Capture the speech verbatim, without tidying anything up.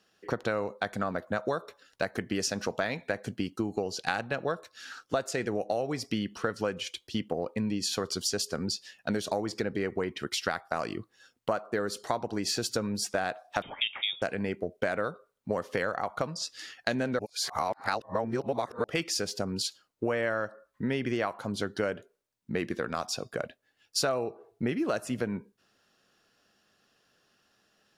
crypto economic network. That could be a central bank. That could be Google's ad network. Let's say there will always be privileged people in these sorts of systems, and there's always going to be a way to extract value. But there's probably systems that have that enable better, more fair outcomes. And then there's opaque systems where maybe the outcomes are good, maybe they're not so good. So maybe let's even